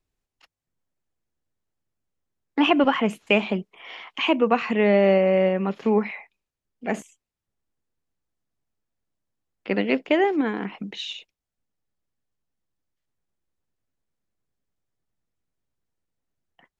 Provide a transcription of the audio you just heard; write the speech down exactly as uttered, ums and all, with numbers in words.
انا احب بحر الساحل، احب بحر آه، مطروح. بس كده، غير كده ما احبش.